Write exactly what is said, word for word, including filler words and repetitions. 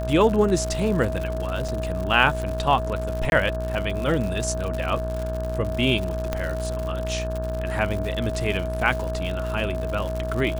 The old one is tamer than it was, and can laugh and talk like the parrot, having learned this, no doubt, from being with the parrot so much, and having the imitative faculty in a highly developed degree.